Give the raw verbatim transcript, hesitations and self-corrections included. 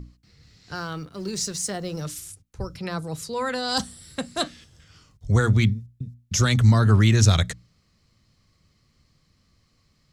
um, elusive setting of Port Canaveral, Florida. Where we drank margaritas out of